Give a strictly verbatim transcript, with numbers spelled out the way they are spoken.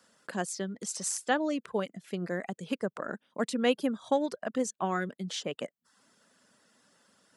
custom is to steadily point a finger at the hiccuper or to make him hold up his arm and shake it.